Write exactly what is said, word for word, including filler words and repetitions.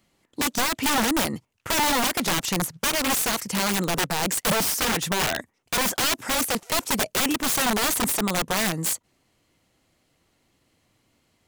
Like European linen, premium luggage options, buttery soft Italian leather bags, and so much more. And it's all priced at fifty to eighty percent less than similar brands.